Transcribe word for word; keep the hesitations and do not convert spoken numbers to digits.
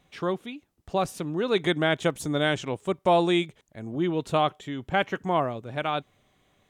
trophy, plus some really good matchups in the National Football League. And we will talk to Patrick Morrow, the head odds